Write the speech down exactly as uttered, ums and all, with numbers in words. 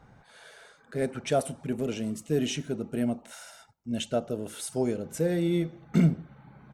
където част от привържениците решиха да приемат нещата в свои ръце и